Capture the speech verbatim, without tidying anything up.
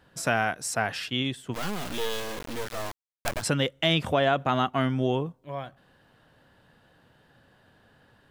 Ça, ça a chié souvent. Le, le genre, la personne est incroyable pendant un mois. Ouais.